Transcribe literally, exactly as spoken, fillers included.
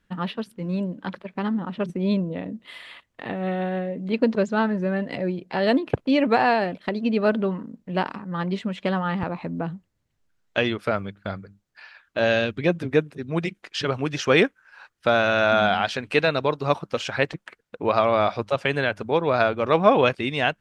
عشر سنين، اكتر فعلا من عشر سنين يعني. آه دي كنت بسمعها من زمان قوي. اغاني كتير بقى الخليجي دي برضو م- لا ما عنديش مشكلة معاها، بحبها. ايوه فاهمك فاهمك. آه بجد بجد مودك شبه مودي شويه، مم. فعشان كده انا برضو هاخد ترشيحاتك وهحطها في عين الاعتبار وهجربها، وهتلاقيني